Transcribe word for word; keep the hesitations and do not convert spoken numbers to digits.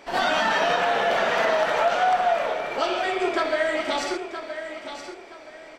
One thing to compare, custom, compare, custom, compare.